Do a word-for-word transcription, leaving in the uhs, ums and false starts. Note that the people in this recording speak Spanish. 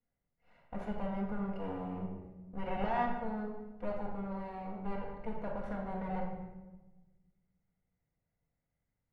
Así también como que me relajo, trato como de ver qué está pasando en el